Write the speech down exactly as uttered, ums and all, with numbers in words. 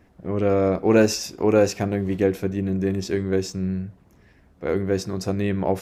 Oder oder ich oder ich kann irgendwie Geld verdienen, indem ich irgendwelchen bei irgendwelchen Unternehmen auf